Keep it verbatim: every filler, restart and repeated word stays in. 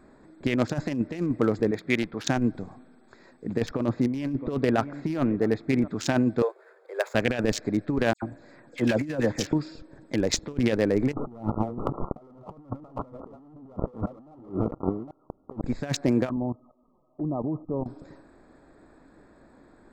que nos hacen templos del Espíritu Santo, el desconocimiento de la acción del Espíritu Santo en la Sagrada Escritura, en la vida de Jesús, en la historia de la Iglesia. Quizás tengamos un abuso